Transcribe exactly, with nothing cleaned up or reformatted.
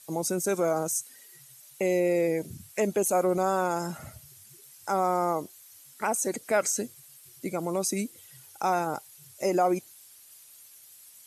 estamos encerradas, eh, empezaron a, a acercarse, digámoslo así, a el hábito